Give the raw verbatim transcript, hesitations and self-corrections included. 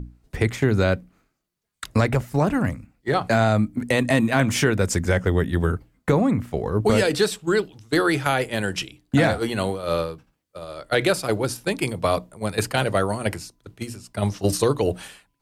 picture that like a fluttering. Yeah. Um, and, and I'm sure that's exactly what you were going for. But... Well, yeah, just real, very high energy. Yeah. Uh, you know, uh, uh, I guess I was thinking about when it's kind of ironic. It's, the pieces come full circle.